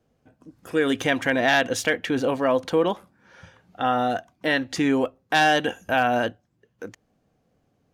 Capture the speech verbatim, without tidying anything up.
clearly Cam trying to add a start to his overall total. Uh, and to add uh,